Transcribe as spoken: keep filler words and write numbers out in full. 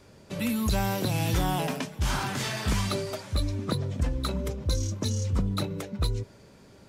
You got, got, got.